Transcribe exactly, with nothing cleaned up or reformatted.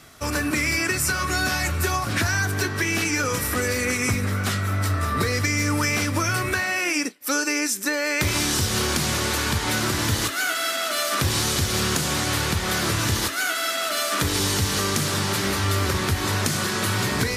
All I need is some light, don't have to be afraid. Maybe we were made for these days.